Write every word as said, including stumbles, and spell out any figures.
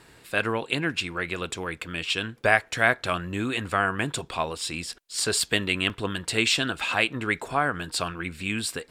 Federal Energy Regulatory Commission backtracked on new environmental policies, suspending implementation of heightened requirements on reviews that